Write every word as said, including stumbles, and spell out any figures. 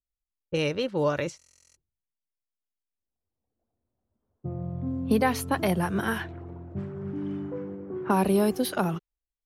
Eevi Vuoris. Hidasta elämää. Harjoitus alkaa.